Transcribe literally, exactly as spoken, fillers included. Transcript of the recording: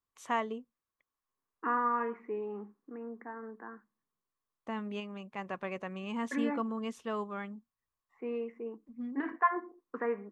Sally Ay, sí, me encanta. también me encanta porque también es Pero así ya- como un slow burn. sí, sí. Ujú. No es tan, o sea,